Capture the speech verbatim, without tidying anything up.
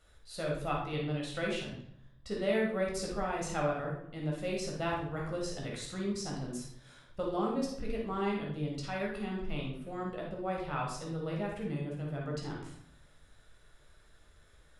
So thought the administration. To their great surprise, however, in the face of that reckless and extreme sentence, the longest picket line of the entire campaign formed at the White House in the late afternoon of November tenth.